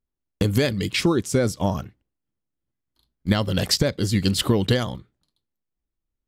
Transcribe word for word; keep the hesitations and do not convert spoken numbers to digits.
and then make sure it says on. Now the next step is you can scroll down